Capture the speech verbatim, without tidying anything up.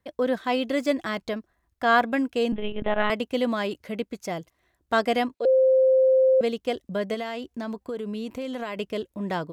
ഒരു hydrogen atom carbon കേന്ദ്രീകൃത റാഡിക്കലുമായി ഘടിപ്പിച്ചാൽ പകരം ഒരു പിൻവലിക്കൽ ബദലായി നമുക്ക് ഒരു മീഥൈൽ റാഡിക്കൽ ഉണ്ടാകും.